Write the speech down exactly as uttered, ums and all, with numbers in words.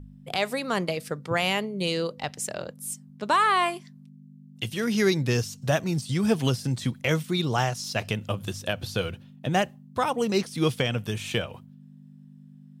every Monday for brand new episodes. Bye-bye. If you're hearing this, that means you have listened to every last second of this episode, and that probably makes you a fan of this show.